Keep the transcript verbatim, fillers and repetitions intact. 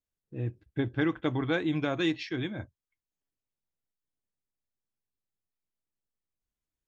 E, pe- peruk da burada imdada yetişiyor değil mi?